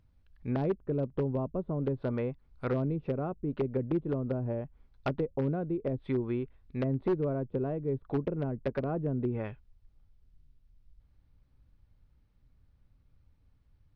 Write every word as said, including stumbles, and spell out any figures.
Night club ਤੋਂ ਵਾਪਸ ਆਉਂਦੇ ਸਮੇਂ ਰੌਨੀ ਸ਼ਰਾਬ ਪੀ ਕੇ ਗੱਡੀ ਚਲਾਉਂਦਾ ਹੈ ਅਤੇ ਉਹਨਾਂ ਦੀ ਐਸ ਯੂ ਵੀ ਨੈਂਸੀ ਦੁਆਰਾ ਚਲਾਏ ਗਏ ਸਕੂਟਰ ਨਾਲ ਟਕਰਾ ਜਾਂਦੀ ਹੈ।